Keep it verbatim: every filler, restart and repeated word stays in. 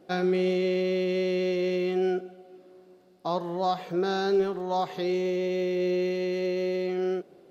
آمين. الرحمن الرحيم